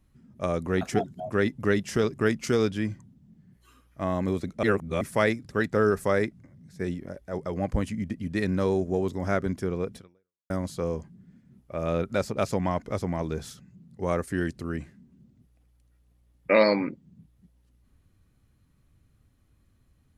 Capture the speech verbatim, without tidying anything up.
Uh, great, tri great, great, tri great trilogy. Um, it was a great fight, great third fight. Say at, at one point you you didn't know what was gonna happen to the to the round, so uh, that's that's on my that's on my list. Wilder Fury three. Um.